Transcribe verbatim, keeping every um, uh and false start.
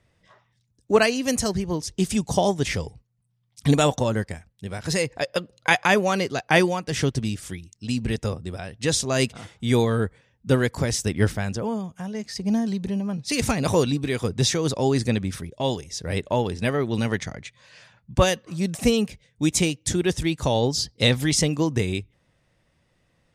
What I even tell people is, if you call the show, halimbawa caller ka, diba? Kasi I, I I want it like I want the show to be free, libre to, diba? Just like uh. your the request that your fans are, oh, Alex, sige na, libre naman. Sige, fine, ako, libre ako. The show is always going to be free. Always, right? Always. Never, we'll never charge. But you'd think we take two to three calls every single day